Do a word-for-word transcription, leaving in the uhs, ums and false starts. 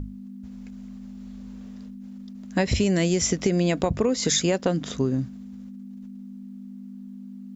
афина если ты меня попросишь я танцую